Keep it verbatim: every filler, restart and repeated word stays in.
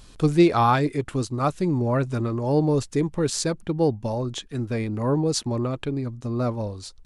To the eye, it was nothing more than an almost imperceptible bulge in the enormous monotony of the levels.